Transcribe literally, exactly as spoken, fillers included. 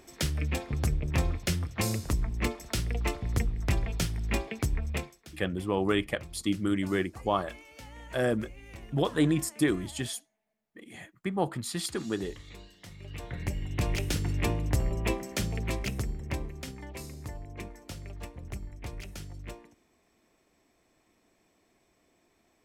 As well, really kept Steve Mooney really quiet. Um, what they need to do is just be more consistent with it.